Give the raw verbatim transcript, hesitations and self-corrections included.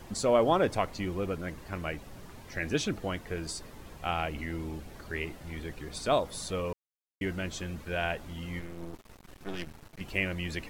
And so I want to talk to you a little bit, like kind of my transition point, because uh, you create music yourself. So you had mentioned that you really became a music